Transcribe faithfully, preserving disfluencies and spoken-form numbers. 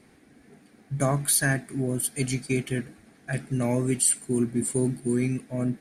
Doxat was educated at Norwich School before going on